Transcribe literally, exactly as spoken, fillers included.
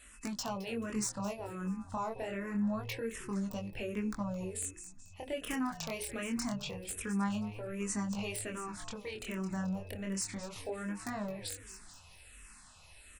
They tell me what is going on far better and more truthfully than paid employees, and they cannot trace my intentions through my inquiries and hasten off to retail them at the Ministry of Foreign Affairs.